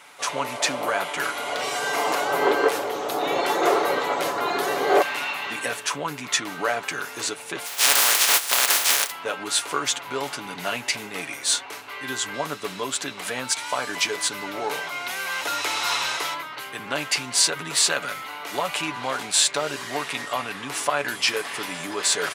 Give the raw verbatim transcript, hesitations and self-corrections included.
twenty-two Raptor. The F twenty-two Raptor is a fifth generation that was first built in the nineteen eighties. It is one of the most advanced fighter jets in the world. In nineteen seventy-seven, Lockheed Martin started working on a new fighter jet for the U S Air Force.